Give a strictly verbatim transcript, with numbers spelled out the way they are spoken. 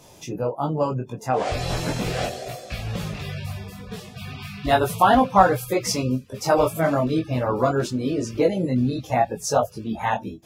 They'll unload the patella. Now, the final part of fixing patellofemoral knee pain or runner's knee is getting the kneecap itself to be happy.